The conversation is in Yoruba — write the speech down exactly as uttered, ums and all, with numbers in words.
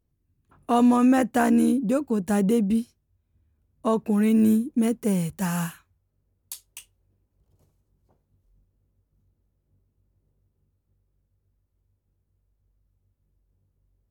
ọmọ mẹ́ta ni jókòtadé bí ọkùnrin ní mẹ́tẹ̀ẹ̀ta